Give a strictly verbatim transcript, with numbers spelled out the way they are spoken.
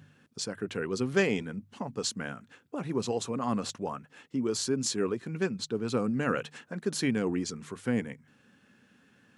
The secretary was a vain and pompous man, but he was also an honest one. He was sincerely convinced of his own merit, and could see no reason for feigning.